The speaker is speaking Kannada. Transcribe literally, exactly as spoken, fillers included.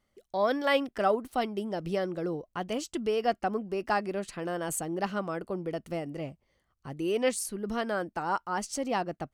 ಆನ್ಲೈನ್ ಕ್ರೌಡ್‌ಫಂಡಿಂಗ್ ಅಭಿಯಾನ್ಗಳು ಅದೆಷ್ಟ್ ಬೇಗ ತಮ್ಗ್ ಬೇಕಾಗಿರೋಷ್ಟ್ ಹಣನ ಸಂಗ್ರಹ ಮಾಡ್ಕೊಂಡ್ಬಿಡತ್ವೆ ಅಂದ್ರೆ ಅದೇನಷ್ಟ್ ಸುಲಭನಾ ಅಂತ ಆಶ್ಚರ್ಯ ಆಗತ್ತಪ.